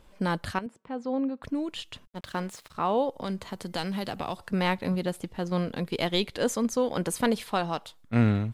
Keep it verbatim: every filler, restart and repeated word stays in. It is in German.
einer Transperson geknutscht, einer Transfrau, und hatte dann halt aber auch gemerkt, irgendwie, dass die Person irgendwie erregt ist und so. Und das fand ich voll hot. Mhm.